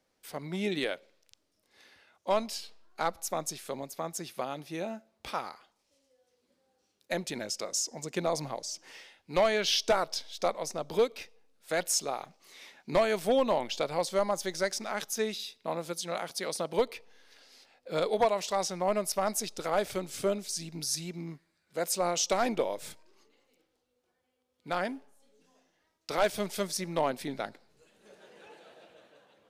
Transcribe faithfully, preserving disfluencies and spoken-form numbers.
Familie. Und ab zwanzig fünfundzwanzig waren wir Paar. Empty Nesters, unsere Kinder aus dem Haus. Neue Stadt, Stadt Osnabrück, Wetzlar. Neue Wohnung, Stadthaus Wörmannsweg sechsundachtzig, neunundvierzig null achtzig Osnabrück. Äh, Oberdorfstraße neunundzwanzig, drei fünf fünf sieben sieben Wetzlar Steindorf. Nein? drei fünf fünf sieben neun, vielen Dank.